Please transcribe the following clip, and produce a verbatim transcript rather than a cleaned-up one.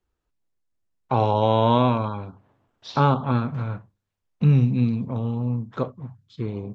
อ๋ออ่าอ่าอ่าอืมอืมอ๋อก็โอเค